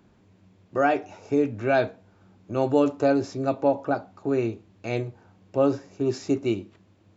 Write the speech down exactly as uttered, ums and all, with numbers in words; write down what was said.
Bright Hill Drive Novotel Singapore Clarke Quay and Pearl's Hill City